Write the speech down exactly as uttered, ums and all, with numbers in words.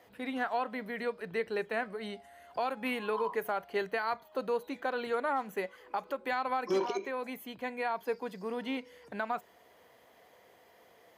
Free हैं और भी वीडियो देख लेते हैं और भी लोगों के साथ खेलते हैं। आप तो दोस्ती कर लियो ना हमसे, अब तो प्यार वार की बातें होगी, सीखेंगे आपसे कुछ। गुरुजी नमस्ते।